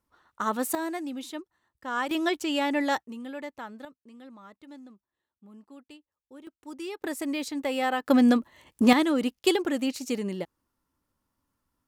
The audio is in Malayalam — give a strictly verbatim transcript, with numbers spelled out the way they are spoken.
അവസാന നിമിഷം കാര്യങ്ങൾ ചെയ്യാനുള്ള നിങ്ങളുടെ തന്ത്രം നിങ്ങൾ മാറ്റുമെന്നും മുൻകൂട്ടി ഒരു പുതിയ പ്രസന്റേഷൻ തയ്യാറാക്കുമെന്നും ഞാൻ ഒരിക്കലും പ്രതീക്ഷിച്ചിരുന്നില്ല.